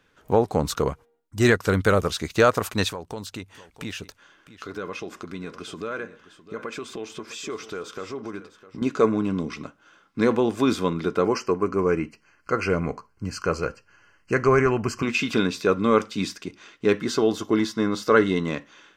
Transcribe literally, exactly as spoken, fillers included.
Волконского. Директор императорских театров князь Волконский пишет: «Когда я вошел в кабинет государя, я почувствовал, что все, что я скажу, будет никому не нужно. Но я был вызван для того, чтобы говорить. Как же я мог не сказать? Я говорил об исключительности одной артистки и описывал закулисные настроения.